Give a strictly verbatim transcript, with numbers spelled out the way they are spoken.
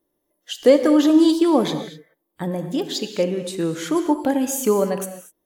что это уже не ежик, а надевший колючую шубу поросенок